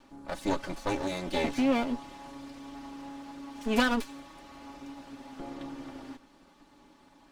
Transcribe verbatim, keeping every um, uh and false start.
I feel completely engaged. Yeah. You gotta...